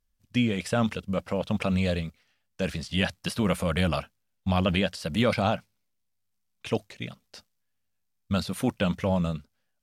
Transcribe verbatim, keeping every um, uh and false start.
det exemplet och börja prata om planering där det finns jättestora fördelar. Om alla vet att vi gör så här. Klockrent. Men så fort den planen